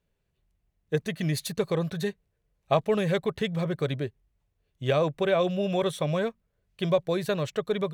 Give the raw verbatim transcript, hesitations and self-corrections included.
ଏତିକି ନିଶ୍ଚିତ କରନ୍ତୁ ଯେ ଆପଣ ଏହାକୁ ଠିକ୍ ଭାବେ କରିବେ। ୟା ଉପରେ ଆଉ ମୁଁ ମୋର ସମୟ କିମ୍ବା ପଇସା ନଷ୍ଟ କରିବାକୁ